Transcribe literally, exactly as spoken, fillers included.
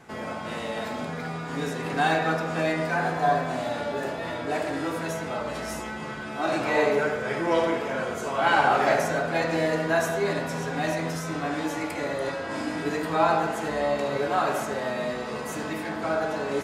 music, and I got to play in Canada in the Black and Blue Festival, which is only gay. I grew up in Canada, so ah, okay. Yeah. So I played there last year, and it was amazing to see my music uh, with a crowd that uh, you know it's uh, it's a different crowd that. Uh,